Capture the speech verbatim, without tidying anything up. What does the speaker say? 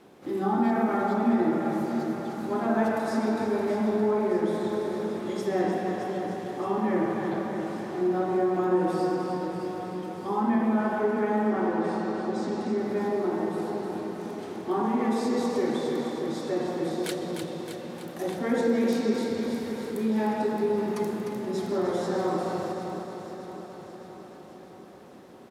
In honor of our women, what I'd like to say to the young warriors is that honor and love your mothers. Honor and love your grandmothers. Listen to your grandmothers. Honor your sisters. Respect your sisters. As First Nations, we have to do this for ourselves.